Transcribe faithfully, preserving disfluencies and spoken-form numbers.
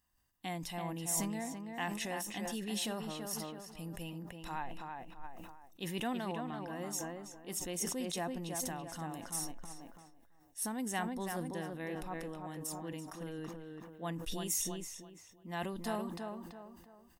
and Taiwanese, and Taiwanese singer, singer, actress, actress, and T V show host, host Ping Ping, Ping Pai. Pai. If you don't know if you what don't manga is, is, it's basically Japanese-style comics. comics. Some examples, Some examples of the of very the popular, popular ones would include One Piece, One Piece Naruto, Naruto